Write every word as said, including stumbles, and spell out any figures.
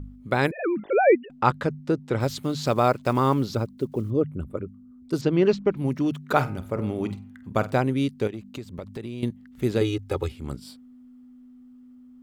بین ایم فلائٹ اکھ ہتھ تہٕ ترے ہَس منٛز سوار تمام زٕ ہتھ تہٕ کنُہأٹھ نفر تہٕ زمینس پٮ۪ٹھ موجود کاہ نفر موٗدۍ برطانوی تٲریخ کِس بدترین فضائی تبٲہی منٛز۔